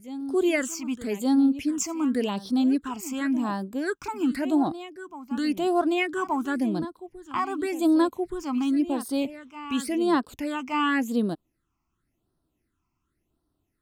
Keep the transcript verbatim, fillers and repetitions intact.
कुरियार सिबिथाइजों फिन सोमोन्दो लाखिनायनि फारसे आंहा गोख्रों हेंथा दङ। दैथायहरनाया गोबाव जादोंमोन आरो बे जेंनाखौ फोजोबनायनि फारसे बिसोरनि आखुथाया गाज्रिमोन।